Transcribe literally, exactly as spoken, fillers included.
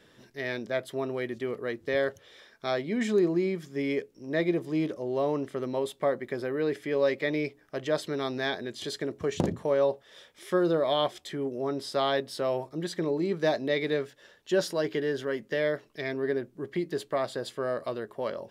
and that's one way to do it right there. I uh, usually leave the negative lead alone for the most part because I really feel like any adjustment on that and it's just going to push the coil further off to one side. So I'm just going to leave that negative just like it is right there, and we're going to repeat this process for our other coil.